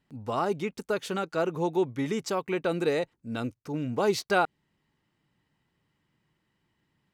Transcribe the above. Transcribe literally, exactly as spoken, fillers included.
ಬಾಯ್ಗಿಟ್ ತಕ್ಷಣ ಕರ್ಗ್ಹೋಗೋ ಬಿಳಿ ಚಾಕ್ಲೇಟ್ ಅಂದ್ರೆ ನಂಗ್ ತುಂಬಾ ಇಷ್ಟ.